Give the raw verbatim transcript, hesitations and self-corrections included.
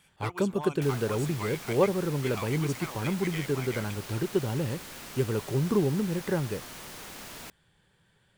அக்கம் பக்கத்துல இருந்த ரவுடிங்க போற வர்றவங்கள பயமுறுத்தி பணம் புடிங்கிட்டு இருந்தத நாங்க தடுத்ததால எங்கள கொன்றுவோம்னு மிரட்டுறாங்க.